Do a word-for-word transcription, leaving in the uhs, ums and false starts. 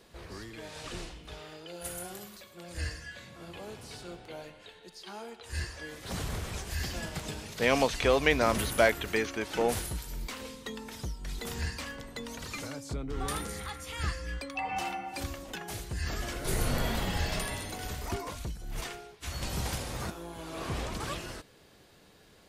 They almost killed me. Now I'm just back to basically full. That's underway.